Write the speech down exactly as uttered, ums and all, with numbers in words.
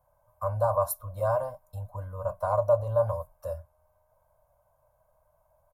Andava a studiare in quell'ora tarda della notte.